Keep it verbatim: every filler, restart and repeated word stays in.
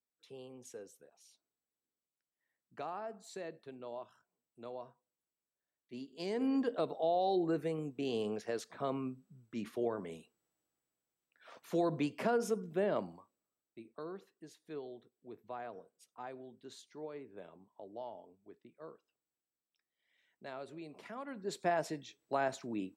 thirteen says this. God said to Noah, Noah, the end of all living beings has come before me. For because of them, the earth is filled with violence. I will destroy them along with the earth. Now, as we encountered this passage last week,